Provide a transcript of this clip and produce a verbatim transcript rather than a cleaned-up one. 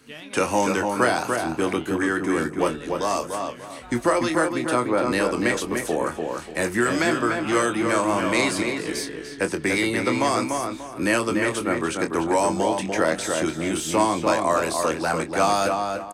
to hone their craft and build a career doing what they love. You've probably heard me talk about Nail the Mix before, and if you're a member, you already know how amazing it is. At the beginning of the month, Nail the Mix members get the raw multi-tracks to a new song by artists like Lamb of God,